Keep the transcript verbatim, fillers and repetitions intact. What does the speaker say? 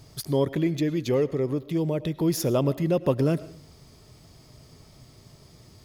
snorkelling જેવી જળ પ્રવૃત્તિઓ માટે કોઈ સલામતીના પગલાં